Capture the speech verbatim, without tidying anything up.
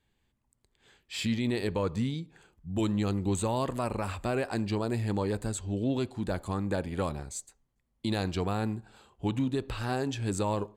شیرین عبادی بنیانگذار و رهبر انجمن حمایت از حقوق کودکان در ایران است. این انجمن حدود پنج هزار